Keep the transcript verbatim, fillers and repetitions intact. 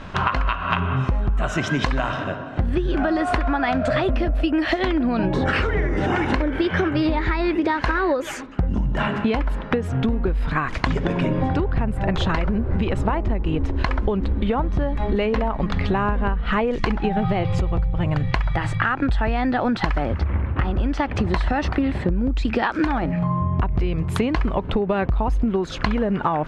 Dass ich nicht lache. Wie überlistet man einen dreiköpfigen Höllenhund? Und wie kommen wir hier heil wieder raus? Nun dann. Jetzt bist du gefragt. Wir beginnen. Du kannst entscheiden, wie es weitergeht und Jonte, Leila und Clara heil in ihre Welt zurückbringen. Das Abenteuer in der Unterwelt. Ein interaktives Hörspiel für Mutige ab neun. Ab dem zehnten Oktober kostenlos spielen auf